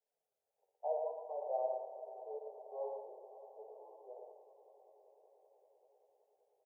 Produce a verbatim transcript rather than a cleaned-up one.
I want my life to be filled with glory to who you are.